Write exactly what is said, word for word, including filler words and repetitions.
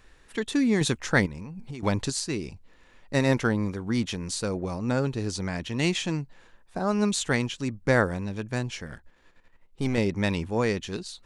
After two years of training, he went to sea, and entering the regions so well known to his imagination, found them strangely barren of adventure. He made many voyages,